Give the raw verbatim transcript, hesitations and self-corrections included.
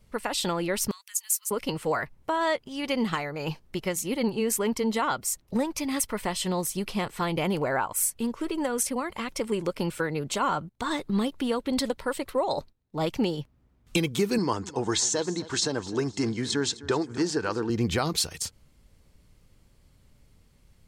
Professional your small business was looking for. But you didn't hire me because you didn't use LinkedIn Jobs. LinkedIn has professionals you can't find anywhere else, including those who aren't actively looking for a new job, but might be open to the perfect role, like me. In a given month, over seventy percent of LinkedIn users don't visit other leading job sites.